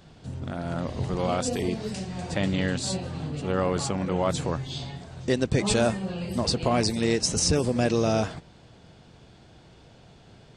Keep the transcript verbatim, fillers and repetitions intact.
uh, over the last eight, ten years. So they're always someone to watch for. In the picture, not surprisingly, it's the silver medaler